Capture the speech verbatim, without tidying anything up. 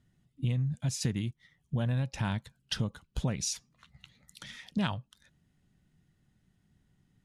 in a city when an attack took place. Now,